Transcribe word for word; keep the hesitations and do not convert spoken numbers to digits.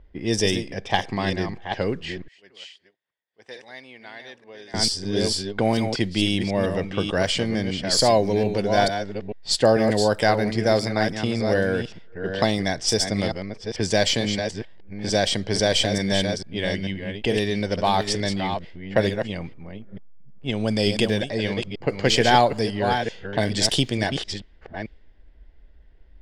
He is a attack-minded coach, which with Atlanta United was is going to be more of a progression, and you saw a little bit of that starting to work out in two thousand nineteen, where you're playing that system of possession, possession, possession, and then you know you get it into the box, and then you try to you know you know when they get it you know push it out, that you're kind of just keeping that.